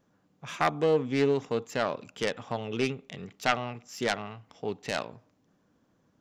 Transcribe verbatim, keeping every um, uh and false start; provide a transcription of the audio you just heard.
Harbour Ville Hotel, Keat Hong Link and Chang Ziang Hotel